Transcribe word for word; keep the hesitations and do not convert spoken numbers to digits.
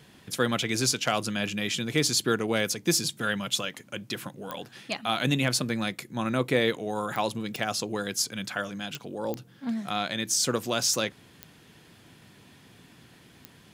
It's very much like, is this a child's imagination? In the case of Spirited Away, it's like, this is very much like a different world. Yeah. Uh, and then you have something like Mononoke or Howl's Moving Castle, where it's an entirely magical world. Mm-hmm. Uh, and it's sort of less like